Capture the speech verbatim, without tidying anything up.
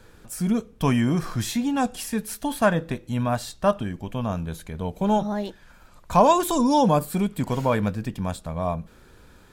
釣るという不思議な季節とされていましたということなんですけど、この、はい、カワウソ魚を祭るっていう言葉が今出てきましたが、